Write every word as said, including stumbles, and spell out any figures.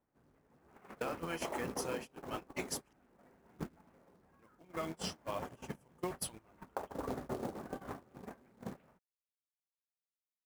Dadurch kennzeichnet man explizit eine umgangssprachliche Verkürzung.